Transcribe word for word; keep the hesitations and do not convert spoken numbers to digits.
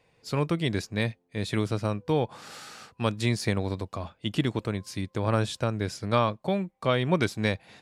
その時にですね、えー、白房さんと、まあ、人生のこととか生きることについてお話ししたんですが、今回もですね、